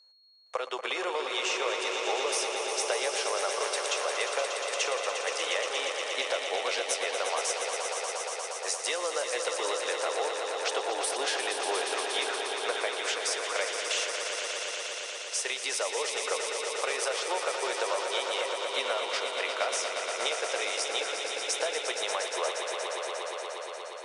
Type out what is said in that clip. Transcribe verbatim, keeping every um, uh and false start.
Продублировал еще один голос, стоявшего напротив человека в черном одеянии и такого же цвета маски. Сделано это было для того, чтобы услышали двое других, находившихся в хранилище. Среди заложников произошло какое-то волнение, и, нарушив приказ, некоторые из них стали поднимать глаза.